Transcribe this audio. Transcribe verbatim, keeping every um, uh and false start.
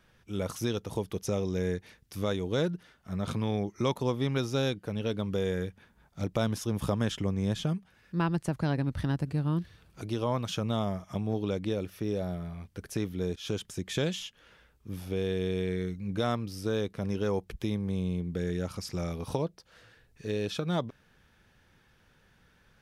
להחזיר את החוב תוצר לתוואי יורד. אנחנו לא קרובים לזה, כנראה גם ב-אלפיים עשרים וחמש לא נהיה שם. מה המצב כרגע מבחינת הגירעון? הגירעון השנה אמור להגיע לפי התקציב ל-שש נקודה שש, וגם זה כנראה אופטימי ביחס להערכות. שנה